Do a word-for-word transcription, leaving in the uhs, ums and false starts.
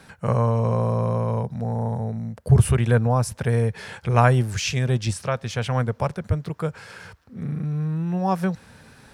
uh, cursurile noastre live și înregistrate și așa mai departe, pentru că nu avem